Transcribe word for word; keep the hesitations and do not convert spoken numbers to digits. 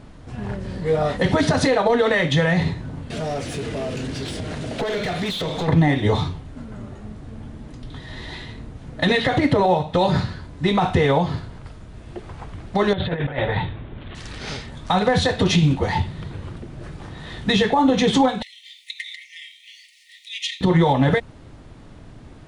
Grazie. E questa sera voglio leggere Grazie, padre. quello che ha visto Cornelio. E nel capitolo otto di Matteo, voglio essere breve, al versetto cinque, dice: quando Gesù entrò il centurione